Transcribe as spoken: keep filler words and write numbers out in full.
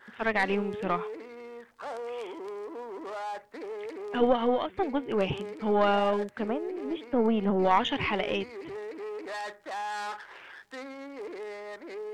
اتفرج عليهم بصراحة. هو هو اصلا جزء واحد، هو وكمان مش طويل، هو عشر حلقات.